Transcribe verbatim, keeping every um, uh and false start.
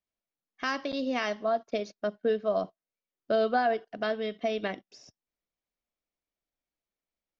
Happy he had mortgage approval, but worried about repayments.